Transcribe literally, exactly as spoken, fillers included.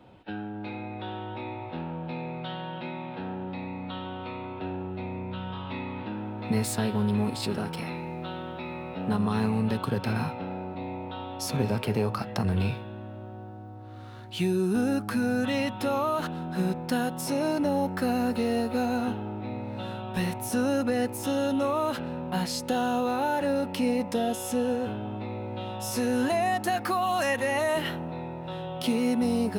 ねえ、最後にもう一度だけ名前を呼んでくれたらそれだけでよかったのに。ゆっくりと二つの影が別々の明日を歩き出す。擦れた声で君が